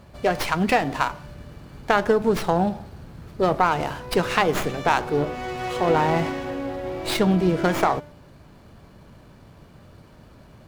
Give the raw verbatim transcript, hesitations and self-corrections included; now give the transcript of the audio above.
要强占他，大哥不从，恶霸呀就害死了大哥。后来兄弟和嫂